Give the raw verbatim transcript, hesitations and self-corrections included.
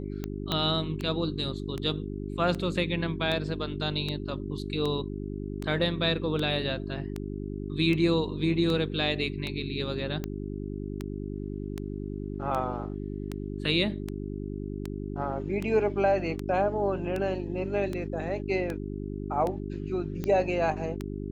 अम, क्या बोलते हैं उसको, जब फर्स्ट और सेकंड एम्पायर से बनता नहीं है तब उसको थर्ड एम्पायर को बुलाया जाता है, वीडियो वीडियो रिप्लाई देखने के लिए वगैरह। हाँ सही है। हाँ वीडियो रिप्लाई देखता है, वो निर्णय निर्णय लेता है कि आउट जो दिया गया है